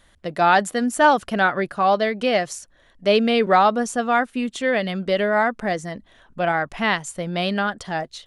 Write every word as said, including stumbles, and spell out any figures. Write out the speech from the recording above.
The gods themselves cannot recall their gifts. They may rob us of our future and embitter our present, but our past they may not touch.